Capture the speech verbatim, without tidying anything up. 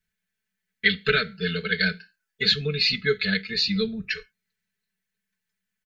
El Prat de Llobregat es un municipio que ha crecido mucho.